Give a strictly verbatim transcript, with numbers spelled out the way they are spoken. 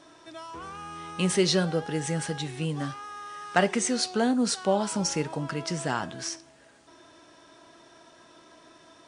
ensejando a presença divina para que seus planos possam ser concretizados.